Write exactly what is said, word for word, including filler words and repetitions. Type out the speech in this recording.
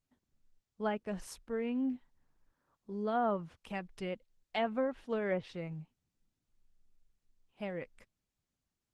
Like a spring, love kept it ever flourishing. Herrick.